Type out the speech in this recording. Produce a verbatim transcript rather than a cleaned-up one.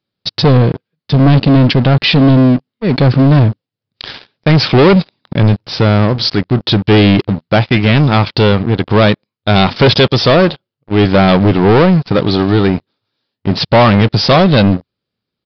to to make an introduction and yeah, go from there. Thanks, Floyd. And it's uh, obviously good to be back again after we had a great uh, first episode with uh, with Rory. So that was a really inspiring episode, and